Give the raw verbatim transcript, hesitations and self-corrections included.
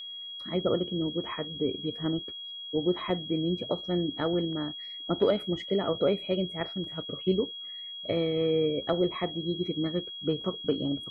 عايزه اقول لك ان وجود حد بيفهمك، وجود حد ان انت اصلا اول ما ما تقعي في مشكله او تقعي في حاجه انت عارفه انت هتروحي له. آه، اول حد بيجي في دماغك بيفكر يعني